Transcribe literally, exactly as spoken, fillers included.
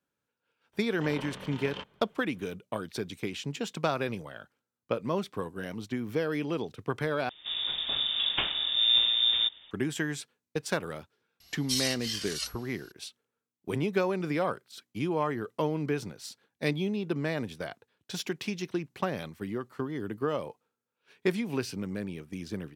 Theater majors can get a pretty good arts education just about anywhere, but most programs do very little to prepare producers, et cetera, to manage their careers. When you go into the arts, you are your own business, and you need to manage that to strategically plan for your career to grow. If you've listened to many of these interviews,